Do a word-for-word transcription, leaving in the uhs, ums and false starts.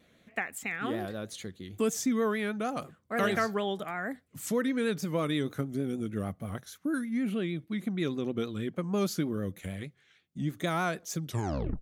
that sound. Yeah, that's tricky. Let's see where we end up. Or like our rolled R. forty minutes of audio comes in in the Dropbox. We're usually, we can be a little bit late, but mostly we're okay. You've got some time.